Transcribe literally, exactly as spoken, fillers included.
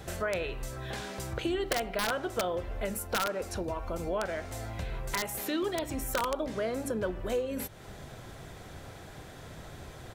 afraid. Peter then got on the boat and started to walk on water. As soon as he saw the winds and the waves